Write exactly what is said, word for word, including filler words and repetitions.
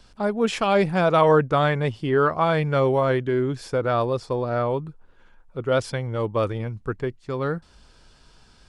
"I wish I had our Dinah here, I know I do," said Alice aloud, addressing nobody in particular.